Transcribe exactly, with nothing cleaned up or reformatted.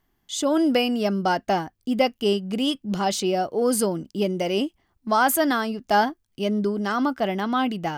ಷೋನ್ಬೇನ್ ಎಂಬಾತ ಇದಕ್ಕೆ ಗ್ರೀಕ್ ಭಾಷೆಯ ಓಝೋನ್ ಎಂದರೆ ವಾಸನಾಯುತ ಎಂದು ನಾಮಕರಣ ಮಾಡಿದ.